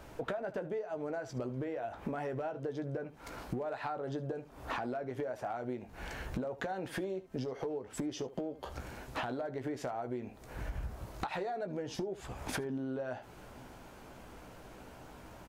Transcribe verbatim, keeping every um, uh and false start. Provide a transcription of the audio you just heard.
وكانت البيئة مناسبة، البيئة ما هي باردة جدا ولا حارة جدا، حنلاقي فيها ثعابين. لو كان في جحور في شقوق حنلاقي فيه ثعابين. احيانا بنشوف في